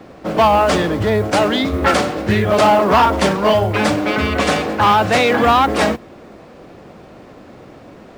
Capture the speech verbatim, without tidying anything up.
Bar in a gay Paris, people are rock and roll. Are they rockin'?